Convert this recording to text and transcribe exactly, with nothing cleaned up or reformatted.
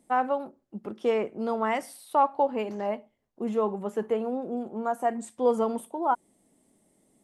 estavam, porque não é só correr, né, o jogo, você tem um um uma série de explosão muscular.